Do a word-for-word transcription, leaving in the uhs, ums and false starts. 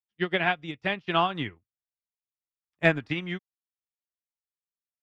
you're going to have the attention on you. And the team you